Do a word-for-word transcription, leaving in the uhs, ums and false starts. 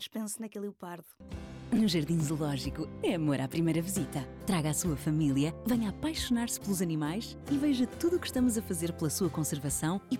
Pense naquele leopardo. No Jardim Zoológico é amor à primeira visita. Traga a sua família, venha apaixonar-se pelos animais e veja tudo o que estamos a fazer pela sua conservação e